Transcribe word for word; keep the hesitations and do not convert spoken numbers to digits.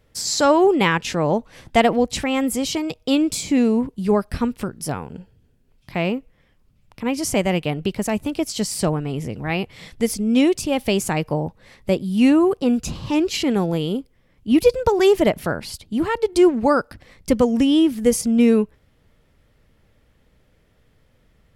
so natural that it will transition into your comfort zone. Okay? Can I just say that again? Because I think it's just so amazing, right? This new T F A cycle that you intentionally, you didn't believe it at first. You had to do work to believe this new